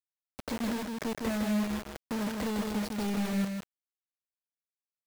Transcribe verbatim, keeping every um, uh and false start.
Третья серия.